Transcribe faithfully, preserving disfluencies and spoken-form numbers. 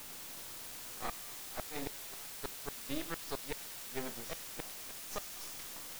Uh, I think they were deeper, so yeah, give it this.